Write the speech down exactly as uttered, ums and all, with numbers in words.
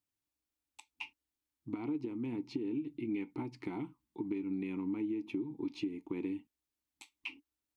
Baraja me acel i nge pac ka obedo nino ma Yecu ocer kwede.